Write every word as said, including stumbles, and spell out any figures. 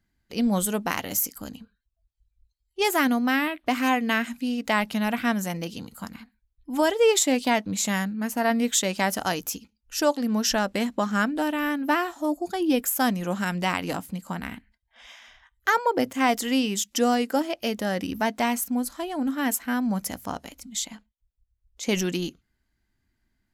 این موضوع رو بررسی کنیم. یه زن و مرد به هر نحوی در کنار هم زندگی میکنن. وارد یک شرکت میشن، مثلا یک شرکت آیتی. شغلی مشابه با هم دارن و حقوق یکسانی رو هم دریافت میکنن. اما به تدریج جایگاه اداری و دستمزدهای اونها از هم متفاوت میشه. چجوری؟